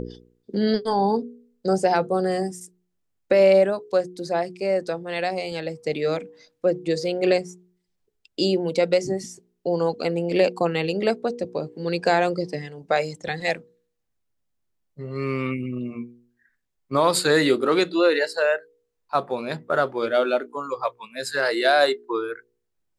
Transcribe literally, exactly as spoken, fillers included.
No, no sé japonés, pero pues tú sabes que de todas maneras en el exterior, pues yo sé inglés y muchas veces uno en inglés, con el inglés pues te puedes comunicar aunque estés en un país extranjero. Mm, no sé, yo creo que tú deberías saber japonés para poder hablar con los japoneses allá y poder